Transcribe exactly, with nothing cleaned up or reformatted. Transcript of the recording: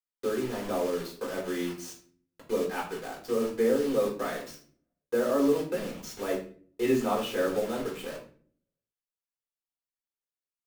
thirty-nine dollars for every float after that. So a very low price. There are little things like it is not a shareable membership.